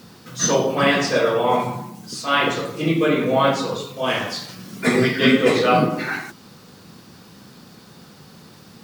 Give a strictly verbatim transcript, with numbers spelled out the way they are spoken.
So plants that are along the sign, so if anybody wants those plants, we dig those up